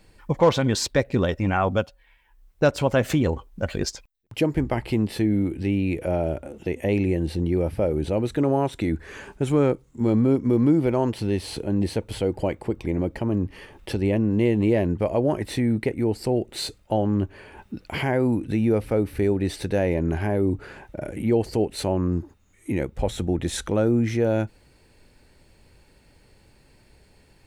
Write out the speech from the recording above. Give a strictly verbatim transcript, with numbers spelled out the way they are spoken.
Of course, I'm just speculating now, but that's what I feel, at least. Jumping back into the uh, the aliens and U F Os, I was going to ask you, as we're we're, mo- we're moving on to this in this episode quite quickly, and we're coming to the end, near the end, but I wanted to get your thoughts on how the U F O field is today, and how uh, your thoughts on, you know, possible disclosure.